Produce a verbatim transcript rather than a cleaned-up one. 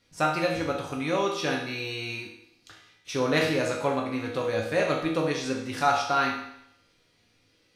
שמתי לב שבתוכניות שאני, כשהולך לי אז הכל מגניב וטוב ויפה, אבל פתאום יש איזו בדיחה שתיים,